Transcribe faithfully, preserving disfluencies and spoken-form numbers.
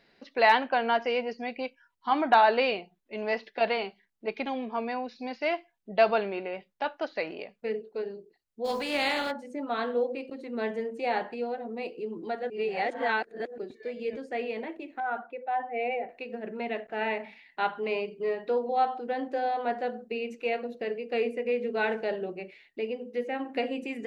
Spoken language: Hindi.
कुछ प्लान करना चाहिए जिसमें कि हम डालें, इन्वेस्ट करें, लेकिन हम हमें उसमें से डबल मिले, तब तो सही है। बिल्कुल, वो भी है। और जैसे मान लो कि कुछ इमरजेंसी आती है और हमें इम- मतलब ये है ज्यादा कुछ, तो ये तो सही है ना कि हाँ आपके पास है, आपके घर में रखा है आपने, अ, तो वो आप तुरंत अ, मतलब बेच के या कुछ करके कहीं से कहीं जुगाड़ कर लोगे। लेकिन जैसे हम कहीं चीज